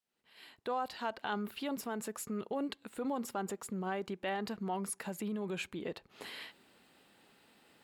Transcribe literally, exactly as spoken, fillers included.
Dort hat am vierundzwanzigsten und fünfundzwanzigsten Mai die Band Monks Casino gespielt.